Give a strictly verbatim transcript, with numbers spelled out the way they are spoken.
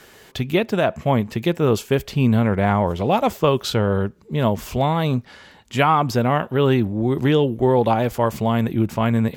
To get to that point, to get to those fifteen hundred hours, a lot of folks are, you know, flying jobs that aren't really w- real world I F R flying that you would find in the